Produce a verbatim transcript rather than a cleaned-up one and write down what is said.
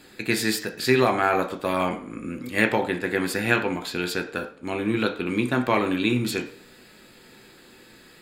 Siis Sillamäellä tota, Epokin tekemisen helpommaksi oli se, että mä olin yllättynyt, miten paljon niillä ihmisillä